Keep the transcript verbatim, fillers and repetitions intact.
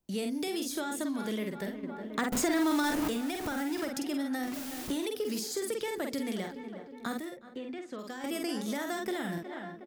എന്റെ വിശ്വാസം മുതലെടുത്ത് അച്ഛനമ്മമാർ എന്നെ പറഞ്ഞു പറ്റിക്കുമെന്ന് എനിക്ക് വിശ്വസിക്കാൻ പറ്റുന്നില്ല. അത് എന്റെ സ്വകാര്യത ഇല്ലാതാക്കലാണ്.